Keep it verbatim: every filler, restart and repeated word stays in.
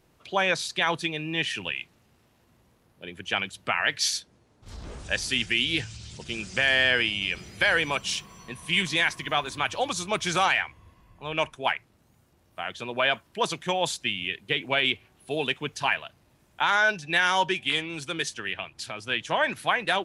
player scouting initially. Waiting for Januk's barracks. S C V looking very, very much enthusiastic about this match, almost as much as I am, although not quite. Barracks on the way up, plus, of course, the gateway for Liquid Tyler. And now begins the mystery hunt, as they try and find out